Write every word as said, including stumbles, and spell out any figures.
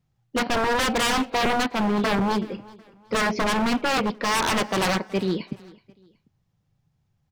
La familia Bright era una familia humilde, tradicionalmente dedicada a la talabartería.